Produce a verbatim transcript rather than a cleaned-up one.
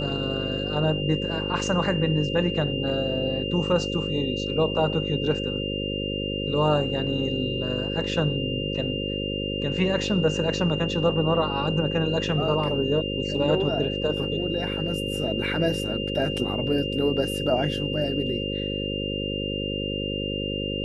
آه انا بت... احسن واحد بالنسبه لي كان تو فاست تو فيوريوس اللي هو بتاع طوكيو دريفت ده، اللي هو يعني الاكشن كان كان فيه اكشن، بس الاكشن ما كانش ضرب نار على قد ما كان الاكشن بتاع اه كان العربيات كان اللي والسباقات هو والدريفتات وكده. بيسموه اللي هي حماس الحماسة بتاعت العربيات، اللي هو بس بقى عايز يشوف بقى يعمل ايه.